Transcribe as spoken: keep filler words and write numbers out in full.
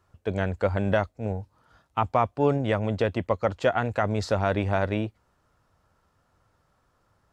dengan kehendak-Mu. Apapun yang menjadi pekerjaan kami sehari-hari,